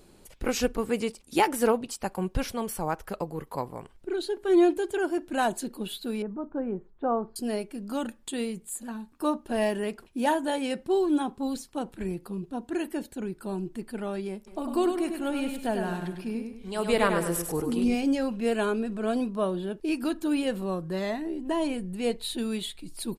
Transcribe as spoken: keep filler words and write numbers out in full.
Proszę powiedzieć, jak zrobić taką pyszną sałatkę ogórkową? Proszę Panią, to trochę pracy kosztuje, bo to jest czosnek, gorczyca, koperek. Ja daję pół na pół z papryką. Paprykę w trójkąty kroję. Ogórkę kroję w talarki. Nie obieramy ze skórki? Nie, nie ubieramy, broń Boże. I gotuję wodę. Daję dwie, trzy łyżki cukru.